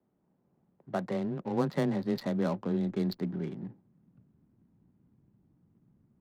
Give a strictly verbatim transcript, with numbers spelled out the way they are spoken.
But then, Owen Sand has this habit of going against the grain.